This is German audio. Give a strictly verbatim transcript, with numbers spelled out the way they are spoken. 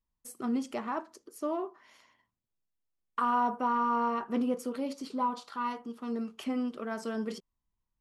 noch nicht gehabt, so. Aber wenn die jetzt so richtig laut streiten von einem Kind oder so, dann würde ich